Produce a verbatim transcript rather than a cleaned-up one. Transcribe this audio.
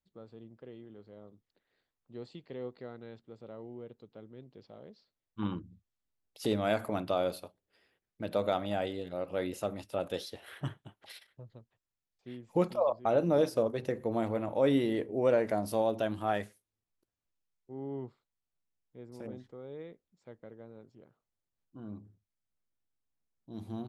Va a ser increíble, o sea, yo sí creo que van a desplazar a Uber totalmente, ¿sabes? Mm. Sí, me habías comentado eso. Me toca a mí ahí el- revisar mi estrategia. Sí, sí, sí, yo Justo sí lo hablando de creo. eso, viste cómo es, bueno, hoy Uber alcanzó all time high. Uf, es Sí. momento de sacar ganancia. Mm. Ujú.